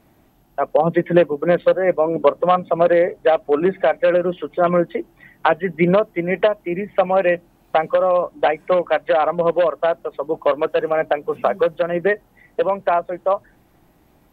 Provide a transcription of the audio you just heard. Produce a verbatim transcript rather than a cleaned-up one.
पहुंची भुवनेश्वर एवं वर्तमान समय जहाँ पुलिस कार्यालय सूचना मिली आज दिन तीन टा तीस समय दायित्व कार्य आरंभ हम अर्थात सब कर्मचारी माने स्वागत जनइबे एवं ता सहित